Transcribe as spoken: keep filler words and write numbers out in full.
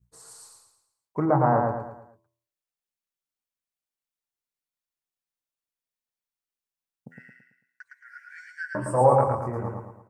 كل حاجة. صور خطيرة.